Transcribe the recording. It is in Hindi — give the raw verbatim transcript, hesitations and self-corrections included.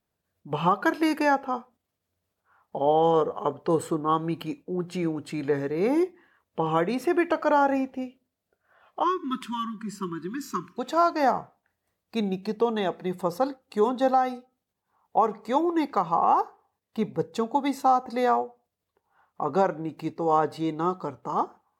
बहाकर ले गया था। और अब तो सुनामी की ऊंची ऊंची लहरें पहाड़ी से भी टकरा रही थी। अब मछुआरों की समझ में सब कुछ आ गया कि निकितो ने अपनी फसल क्यों जलाई और क्यों उन्हें कहा कि बच्चों को भी साथ ले आओ। अगर निकितो आज ये ना करता